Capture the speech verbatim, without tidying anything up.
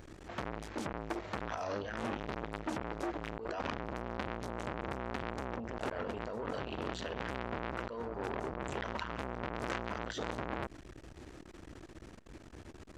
hal yang utama. Untuk Anda lebih tahu lagi, saya atau film tersebut.